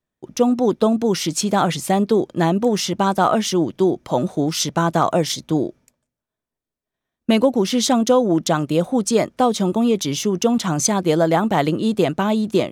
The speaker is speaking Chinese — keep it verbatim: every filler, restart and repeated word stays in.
中部、东部十七到二十三度，南部十八到二十五度，澎湖十八到二十度。美国股市上周五涨跌互见，道琼工业指数中场下跌了 两百零一点八一点，